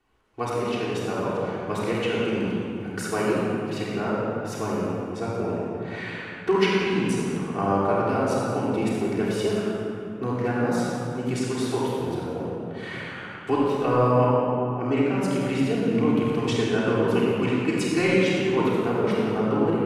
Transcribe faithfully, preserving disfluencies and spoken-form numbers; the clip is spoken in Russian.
Вас легче арестовать, вас легче обвинить. К своим всегда свои законы. Тот же принцип, когда закон действует для всех, но для нас некий свой собственный закон. Вот э, американские президенты, многие, в том числе Дональд Трамп, были категорически против того, чтобы на долларе